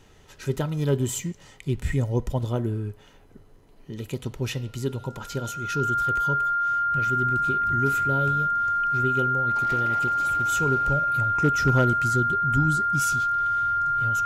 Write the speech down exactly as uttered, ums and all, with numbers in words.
Je vais terminer là-dessus, et puis on reprendra le, les quêtes au prochain épisode, donc on partira sur quelque chose de très propre. Là, je vais débloquer le fly, je vais également récupérer la quête qui se trouve sur le pont, et on clôturera l'épisode douze ici. Et on se